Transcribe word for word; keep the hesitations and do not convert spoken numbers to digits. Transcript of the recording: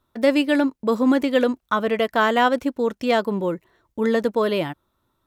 പദവികളും ബഹുമതികളും അവരുടെ കാലാവധി പൂർത്തിയാകുമ്പോൾ ഉള്ളതുപോലെയാണ്.